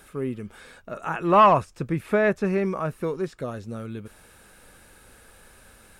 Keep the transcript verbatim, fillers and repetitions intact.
freedom. Uh, at last, to be fair to him, I thought this guy's no liberty.